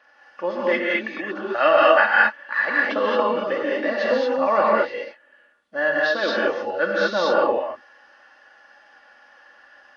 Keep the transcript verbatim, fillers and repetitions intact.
Wasn't it you? Oh, I told them the best authority, and so forth and so on.